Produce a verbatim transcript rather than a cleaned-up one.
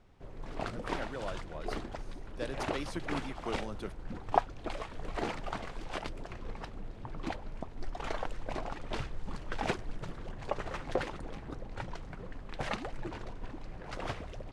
Another thing I realized was that it's basically the equivalent of